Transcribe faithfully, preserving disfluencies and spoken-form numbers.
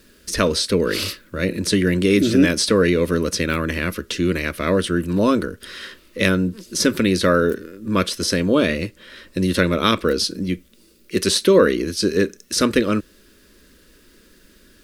tell a story, right? And so you're engaged mm-hmm. in that story over, let's say, an hour and a half or two and a half hours or even longer. And symphonies are much the same way. And you're talking about operas. You, it's a story. It's a, it, something un-